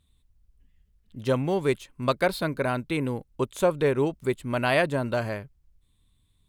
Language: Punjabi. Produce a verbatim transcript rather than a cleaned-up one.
ਜੰਮੂ ਵਿੱਚ ਮਕਰ ਸੰਕ੍ਰਾਂਤੀ ਨੂੰ ਉਤਸਵ ਦੇ ਰੂਪ ਵਿੱਚ ਮਨਾਇਆ ਜਾਂਦਾ ਹੈ।